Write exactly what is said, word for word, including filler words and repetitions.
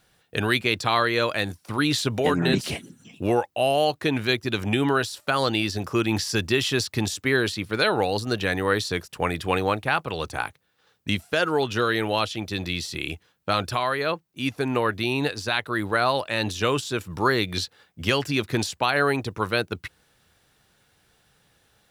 Enrique Tarrio and three subordinates Enrique. were all convicted of numerous felonies, including seditious conspiracy for their roles in the January sixth, twenty twenty-one Capitol attack. The federal jury in Washington, D C found Tarrio, Ethan Nordine, Zachary Rell, and Joseph Briggs guilty of conspiring to prevent the